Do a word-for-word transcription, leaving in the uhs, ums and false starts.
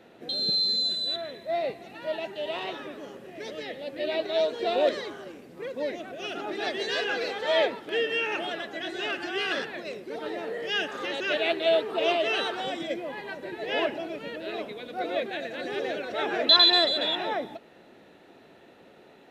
¡Eh! ¡El lateral! ¡El lateral no offside! ¡El lateral no offside! Dale, que igual lo pegó, dale, dale, dale, dale.